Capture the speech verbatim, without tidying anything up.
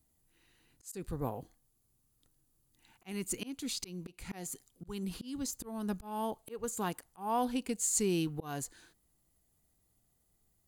Super Bowl. And it's interesting because when he was throwing the ball, it was like all he could see was